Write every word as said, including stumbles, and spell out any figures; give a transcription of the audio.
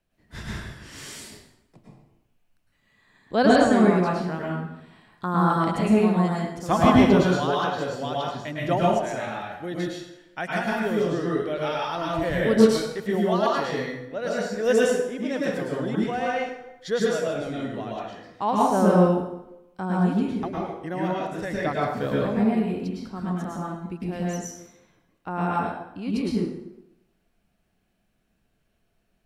Let us know where you're watching from. Um, and take a moment to Some people just watch us, watch us, and, and don't say hi, which, which I kind of feel is rude, but uh, I don't care. Which, but if you're watching, let us listen, listen, even if it's a replay, just, just let us know you're watching. Also, uh, YouTube. I'm, you know what? Let's take Doctor Phil. I'm going to get YouTube comments on because uh, YouTube